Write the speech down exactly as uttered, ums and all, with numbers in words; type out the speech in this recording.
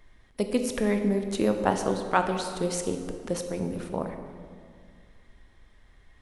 The Good Spirit moved two of Bessel's brothers to escape the spring before.